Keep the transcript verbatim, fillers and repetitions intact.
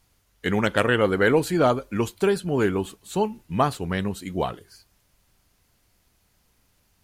En una carrera de velocidad, los tres modelos son más o menos iguales.